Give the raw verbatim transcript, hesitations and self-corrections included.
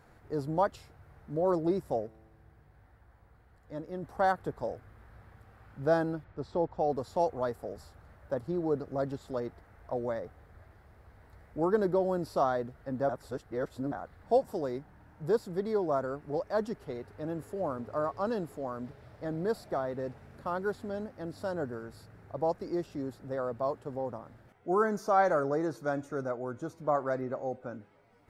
is much more lethal and impractical than the so-called assault rifles that he would legislate away. We're going to go inside and demonstrate. Hopefully, this video letter will educate and inform our uninformed and misguided congressmen and senators about the issues they are about to vote on. We're inside our latest venture that we're just about ready to open.